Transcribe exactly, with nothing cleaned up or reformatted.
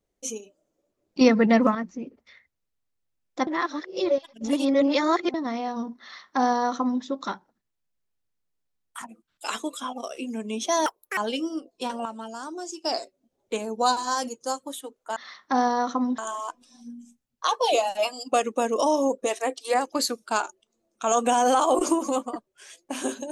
sih. Iya benar banget sih. Tapi Kak, ini di Indonesia lah ada nggak yang uh, kamu suka? Aku kalau Indonesia paling yang lama-lama sih kayak Dewa gitu aku suka. Uh, kamu uh, apa ya yang baru-baru? Oh, Bernadia aku suka. Kalau galau.